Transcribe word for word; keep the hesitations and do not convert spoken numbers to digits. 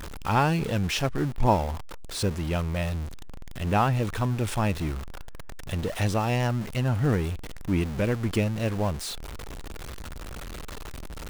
"I am Shepherd Paul," said the young man, "and I have come to find you, and as I am in a hurry, we had better begin at once."